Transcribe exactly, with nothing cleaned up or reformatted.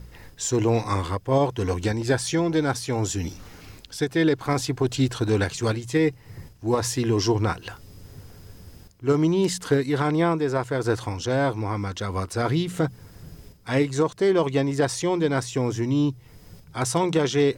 selon un rapport de l'Organisation des Nations Unies. C'étaient les principaux titres de l'actualité. Voici le journal. Le ministre iranien des Affaires étrangères, Mohammad Javad Zarif, a exhorté l'Organisation des Nations Unies à s'engager